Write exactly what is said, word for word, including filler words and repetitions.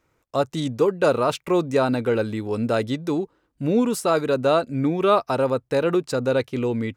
ಅತಿದೊಡ್ಡ ರಾಷ್ಟ್ರೋದ್ಯಾನಗಳಲ್ಲಿ ಒಂದಾಗಿದ್ದು, ಮೂರು ಸಾವಿರದ ನೂರಾ ಅರವತ್ತೆರೆಡು ಚದರ ಕಿಲೋಮೀ.